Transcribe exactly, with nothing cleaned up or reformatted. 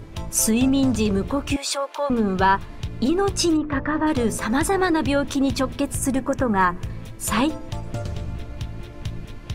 睡眠時無呼吸症候群は命に関わるさまざまな病気に直結することが最